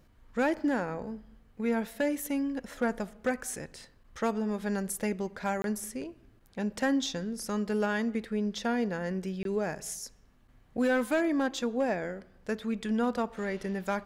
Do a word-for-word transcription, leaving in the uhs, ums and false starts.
Right now, we are facing a threat of Brexit, problem of an unstable currency, and tensions on the line between China and the U S. We are very much aware that we do not operate in a vacuum.